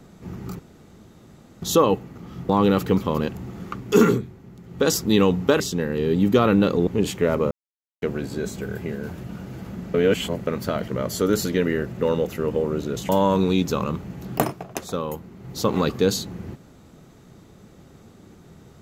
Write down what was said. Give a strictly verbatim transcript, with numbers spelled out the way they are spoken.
So, long enough component. Best, you know, better scenario, you've got a, let me just grab a, a resistor here. I mean, that's what I'm talking about. So this is going to be your normal through-hole resistor. Long leads on them. So, something like this.